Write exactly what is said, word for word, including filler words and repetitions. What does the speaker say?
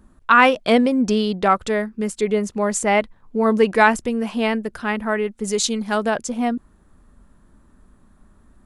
"I am indeed, doctor," Mister Dinsmore said, warmly grasping the hand the kind-hearted physician held out to him.